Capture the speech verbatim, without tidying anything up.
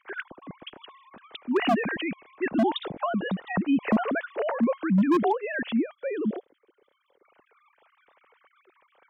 Wind energy is the most abundant and economic form of renewable energy available.